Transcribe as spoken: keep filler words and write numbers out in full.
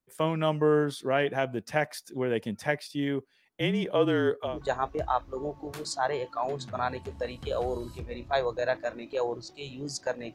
phone numbers, right? Have the text where they can text you. Any other uh, जहाँ पे आप लोगों को वो सारे अकाउंट्स बनाने के तरीके और उनके वेरीफाई वगैरह करने के और उसके यूज करने